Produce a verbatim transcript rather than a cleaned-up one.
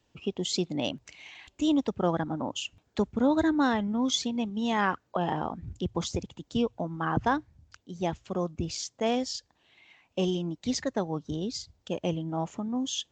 περιοχή του Σίδνεϊ. Τι είναι το πρόγραμμα νους? Το πρόγραμμα νους είναι μια ε, υποστηρικτική ομάδα για φροντιστές ελληνικής καταγωγής και ελληνόφωνους